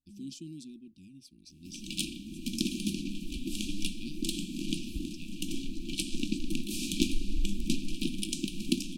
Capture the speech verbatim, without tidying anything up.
The first one was all about dinosaurs. And this one...